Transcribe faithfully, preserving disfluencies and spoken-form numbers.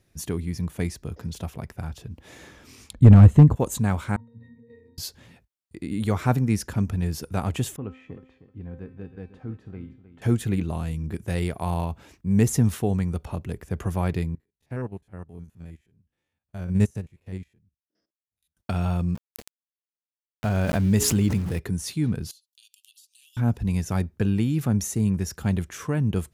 still using Facebook and stuff like that. And, you know, I think what's now happening is you're having these companies that are just full of shit. You know, they're, they're, they're totally, totally lying. They are misinforming the public. They're providing terrible, terrible information, uh, miseducation, um, uh, and misleading their consumers. What's happening is I believe I'm seeing this kind of trend of